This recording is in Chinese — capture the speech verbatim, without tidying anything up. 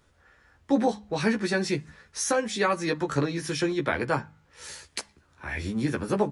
不不，我还是不相信，三只鸭子也不可能一次生一百个蛋。哎，你怎么这么